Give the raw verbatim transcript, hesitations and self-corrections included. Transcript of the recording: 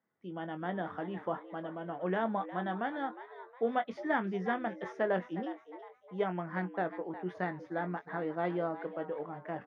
di mana-mana khalifah, mana-mana ulama, mana-mana umat Islam di zaman as-salaf ini yang menghantar perutusan selamat hari raya kepada orang kafir.